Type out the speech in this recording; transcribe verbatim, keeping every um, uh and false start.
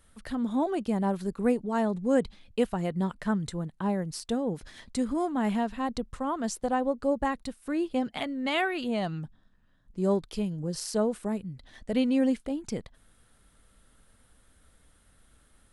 have come home again out of the great wild wood, if I had not come to an iron stove, to whom I have had to promise that I will go back to free him and marry him." The old king was so frightened that he nearly fainted.